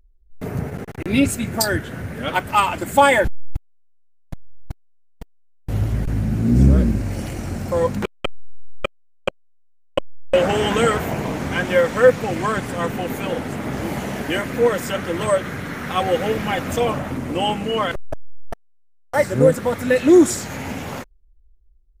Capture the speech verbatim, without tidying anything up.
It needs to be purged. Yep. Uh, uh, the fire. For the whole earth, and their hurtful words are fulfilled. Therefore, said the Lord, I will hold my tongue no more. Right, the Lord's about to let loose.